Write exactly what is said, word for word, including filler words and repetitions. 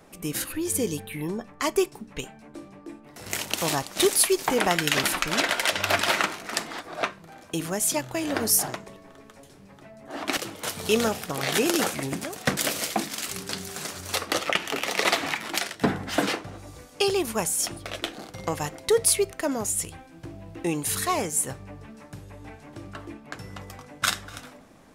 des fruits et légumes à découper. On va tout de suite déballer le fruit et voici à quoi il ressemble. Et maintenant les légumes et les voici. On va tout de suite commencer. Une fraise,